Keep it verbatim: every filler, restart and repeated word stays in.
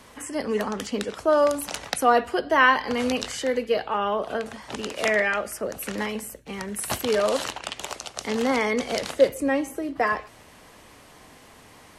accident and we don't have a change of clothes. So I put that and I make sure to get all of the air out so it's nice and sealed. And then it fits nicely back.